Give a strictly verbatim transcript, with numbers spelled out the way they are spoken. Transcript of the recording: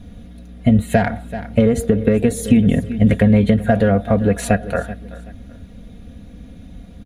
In fact, it is the biggest union in the Canadian federal public sector.